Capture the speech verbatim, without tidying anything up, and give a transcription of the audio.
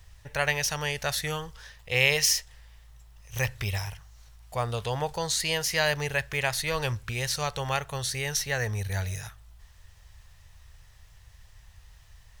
entrar en esa meditación es respirar. Cuando tomo conciencia de mi respiración, empiezo a tomar conciencia de mi realidad.